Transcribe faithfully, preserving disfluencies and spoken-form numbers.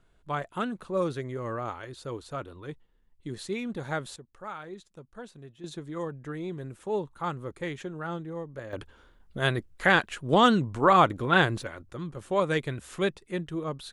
By unclosing your eyes so suddenly, you seem to have surprised the personages of your dream in full convocation round your bed, and catch one broad glance at them before they can flit into obscurity.